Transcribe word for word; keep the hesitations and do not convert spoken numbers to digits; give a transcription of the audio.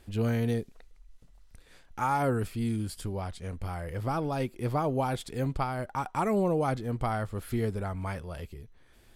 enjoying it. I refuse to watch Empire. If I like, if I watched Empire, I, I don't want to watch Empire for fear that I might like it.